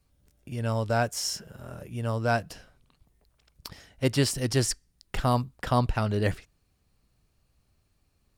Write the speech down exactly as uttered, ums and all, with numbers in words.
You know, that's, uh, you know, that it just, it just com- compounded everything.